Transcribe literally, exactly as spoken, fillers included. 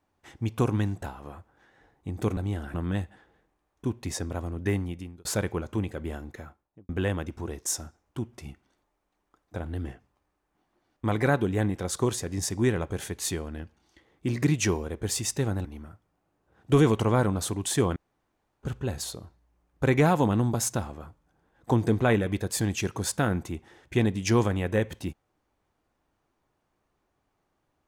Mi tormentava. Intorno a Miano, a me, tutti sembravano degni di indossare quella tunica bianca, emblema di purezza, tutti, tranne me. Malgrado gli anni trascorsi ad inseguire la perfezione, il grigiore persisteva nell'anima. Dovevo trovare una soluzione. Perplesso. Pregavo, ma non bastava. Contemplai le abitazioni circostanti, piene di giovani adepti